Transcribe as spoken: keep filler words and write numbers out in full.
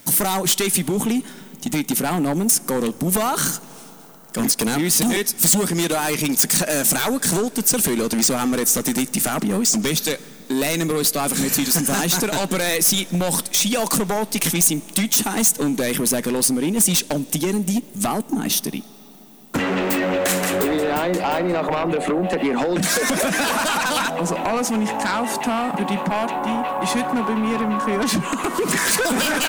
Frau Steffi Buchli, die dritte Frau namens Carole Bouvach. Ganz genau. Wir wissen nicht, versuchen wir da eigentlich eine Frauenquote zu erfüllen? Oder wieso haben wir jetzt da die dritte Frau bei uns? Am besten lehnen wir uns da einfach nicht aus dem Fenster. Aber äh, sie macht Skiakrobatik, wie es im Deutsch heisst. Und äh, ich würde sagen, hören wir rein. Sie ist amtierende Weltmeisterin. Eine, eine nach dem anderen Front hat ihr Holz. Also alles, was ich gekauft habe für die Party, ist heute noch bei mir im Kühlschrank.